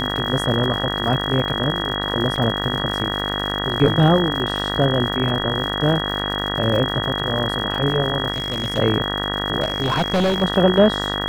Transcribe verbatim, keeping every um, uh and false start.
ممكن مثلا انا احط معاك مية كمان وتخلصها على ميتين وخمسين ونجيبها ونشتغل بيها انا وانت. آه انت فترة صباحية وانا فترة مسائية، وحتى لو ما اشتغلناش